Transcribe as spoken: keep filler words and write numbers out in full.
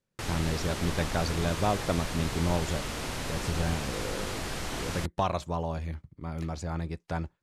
hän ei sieltä mitenkään silleen välttämättä niin kuin nouse jotenkin parasvaloihin. Mä ymmärsin ainakin tämän